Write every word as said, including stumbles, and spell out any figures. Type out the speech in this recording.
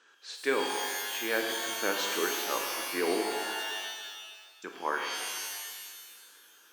Still, she had to confess to herself that the old one departed.